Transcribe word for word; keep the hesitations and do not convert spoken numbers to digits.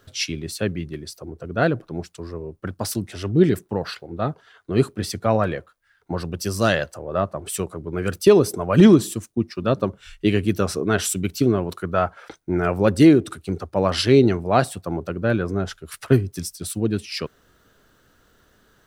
Чились, обиделись там и так далее, потому что уже предпосылки же были в прошлом, да, но их пресекал Олег. Может быть, из-за этого, да, там все как бы навертелось, навалилось все в кучу, да, там, и какие-то, знаешь, субъективно, вот когда владеют каким-то положением, властью там и так далее, знаешь, как в правительстве сводят счет.